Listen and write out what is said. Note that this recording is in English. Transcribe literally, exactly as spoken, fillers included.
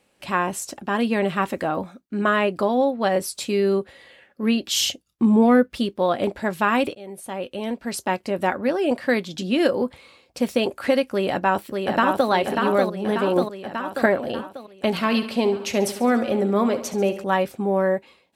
podcast about a year and a half ago, my goal was to reach more people and provide insight and perspective that really encouraged you to think critically about the, about, about the life about that you are the, living about the, about currently about the, and how you can transform in the moment to make life more